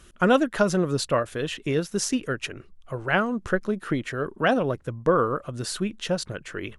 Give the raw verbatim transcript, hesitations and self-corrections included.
Another cousin of the starfish is the sea urchin, a round, prickly creature rather like the burr of the sweet chestnut tree.